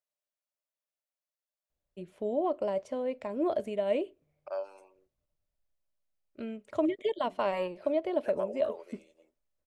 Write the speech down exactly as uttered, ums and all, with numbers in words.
Nhảy phố hoặc là chơi cá ngựa gì đấy. Ờm, Ừm, không nhất thiết là phải không nhất thiết là Nếu phải mà uống uống rượu. rượu thì